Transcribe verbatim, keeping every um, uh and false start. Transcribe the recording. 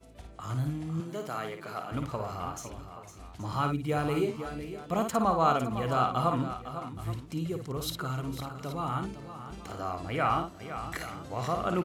आनन्ददायकः अनुभवः आसीत्। महाविद्यालये प्रथमवारं यदा अहं वित्तीयपुरस्कारं प्राप्तवान् तदा मया गर्वः अनुभूतः।